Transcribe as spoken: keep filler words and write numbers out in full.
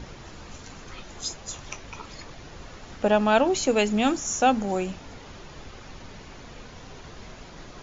про Марусю возьмем с собой